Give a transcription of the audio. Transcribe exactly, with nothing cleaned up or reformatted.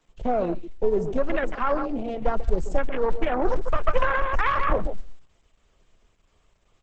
Okay, it was given as Halloween handout to a seven-year-old. Who the fuck is that?